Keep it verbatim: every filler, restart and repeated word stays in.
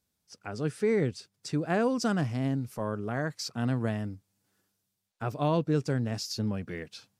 As I feared, two owls and a hen, four larks and a wren, have all built their nests in my beard.